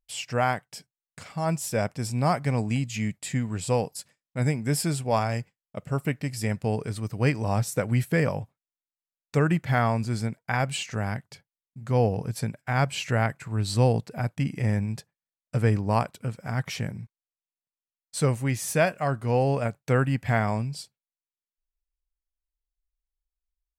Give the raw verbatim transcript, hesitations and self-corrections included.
abstract concept is not going to lead you to results. And I think this is why a perfect example is with weight loss that we fail. thirty pounds is an abstract goal. It's an abstract result at the end of a lot of action. So if we set our goal at thirty pounds,